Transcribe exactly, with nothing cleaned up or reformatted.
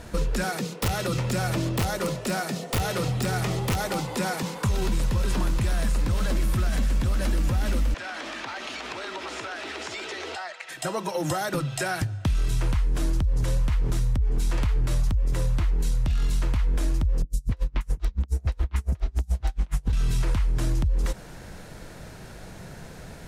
I don't die, I don't die, I don't die, I don't die. Cody's, but it's my guys. Know that we fly, know that they ride or die. I keep well on my side. C J Ack, now I gotta ride or die.